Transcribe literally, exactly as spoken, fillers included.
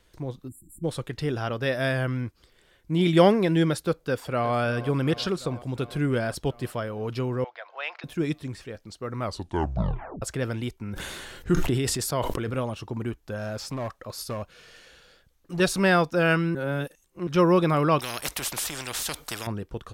små, småsaker til her, og det er um, Neil Young er nå med støtte fra Johnny Mitchell, som på en måte truer Spotify og Joe Rogan, og egentlig truer ytringsfriheten, spør du meg. Jeg skrev en liten hurtig hissig sak på Liberaler som kommer ut uh, snart, altså. Det som er at um, uh, Joe Rogan har jo laget sytten sytti vanlige podcast